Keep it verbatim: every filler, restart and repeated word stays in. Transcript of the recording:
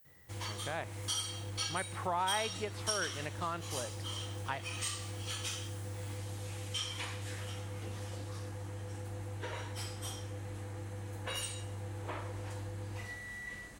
Okay. My pride gets hurt in a conflict. I...